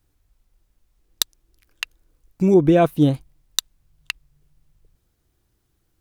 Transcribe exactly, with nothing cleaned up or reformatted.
Kúngo be afiɛ